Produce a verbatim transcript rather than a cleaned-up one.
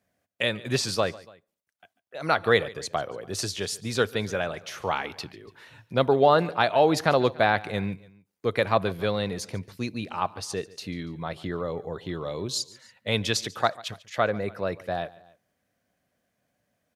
and this is like, I'm not great at this, by the way. This is just, these are things that I like try to do. Number one, I always kind of look back and look at how the villain is completely opposite to my hero or heroes. And just to try, try to make like that